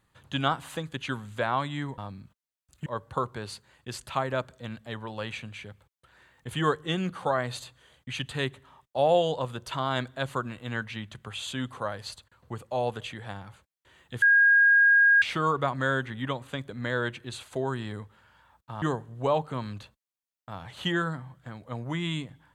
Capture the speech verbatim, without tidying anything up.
Do not think that your value um, or purpose is tied up in a relationship. If you are in Christ, you should take all of the time, effort, and energy to pursue Christ with all that you have. If you're sure about marriage or you don't think that marriage is for you, uh, you are welcomed uh, here, and, and we